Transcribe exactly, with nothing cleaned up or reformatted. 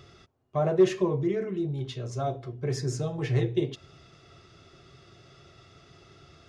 Para descobrir o limite exato, precisamos repetir